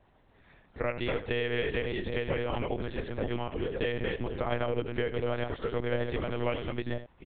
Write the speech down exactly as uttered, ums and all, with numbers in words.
Radio, T V, televisio, ampumisesta, jumapuja, T V, mutta aina ollut työkykyä ja koska sovi etsivänä luolistaminen.